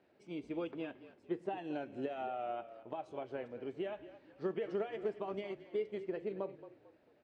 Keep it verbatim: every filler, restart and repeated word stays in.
Сегодня специально для вас, уважаемые друзья, Журбек Жураев исполняет песню из кинофильма